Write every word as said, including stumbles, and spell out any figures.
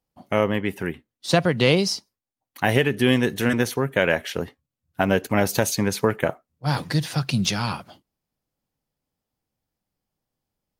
Oh, uh, maybe three. Separate days? I hit it doing that during this workout, actually. And that when I was testing this workout. Wow, good fucking job.